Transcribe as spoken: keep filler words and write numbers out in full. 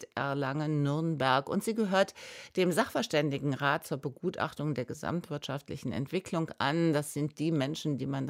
Erlangen-Nürnberg und sie gehört dem Sachverständigenrat zur Begutachtung der gesamtwirtschaftlichen Entwicklung an. Das sind die Menschen, die man